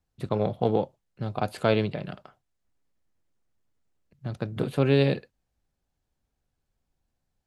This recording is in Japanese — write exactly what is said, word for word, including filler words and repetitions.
てかもうほぼ、なんか扱えるみたいな。なんかど、それ